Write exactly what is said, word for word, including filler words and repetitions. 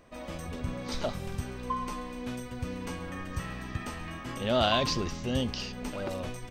You know, I actually think uh,